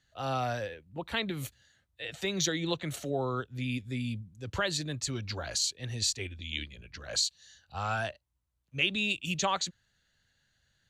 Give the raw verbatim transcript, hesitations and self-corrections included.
Uh, what kind of things are you looking for the the the president to address in his State of the Union address? Uh, maybe he talks